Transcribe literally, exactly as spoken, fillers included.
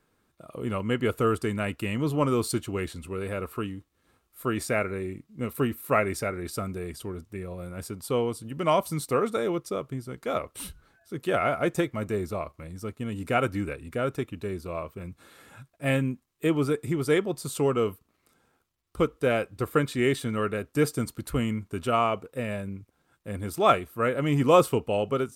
uh, you know, maybe a Thursday night game. It was one of those situations where they had a free, free Saturday, you know, free Friday, Saturday, Sunday sort of deal. And I said, so I said, you've been off since Thursday? What's up? And he's like, oh, psh. He's like, yeah, I, I take my days off, man. He's like, you know, you got to do that. You got to take your days off. And, and it was, he was able to sort of put that differentiation or that distance between the job and, and his life, right? I mean, he loves football, but it's,